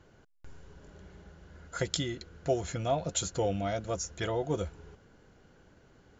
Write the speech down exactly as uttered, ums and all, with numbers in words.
хоккей полуфинал от шестого мая двадцать первого года